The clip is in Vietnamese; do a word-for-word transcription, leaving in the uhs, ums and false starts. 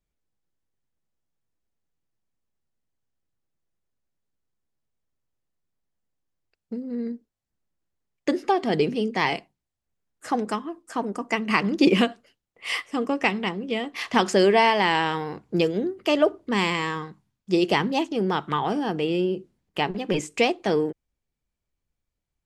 Ừm, tính tới thời điểm hiện tại không có không có căng thẳng gì hết, không có căng thẳng gì hết. Thật sự ra là những cái lúc mà chị cảm giác như mệt mỏi và bị cảm giác bị stress từ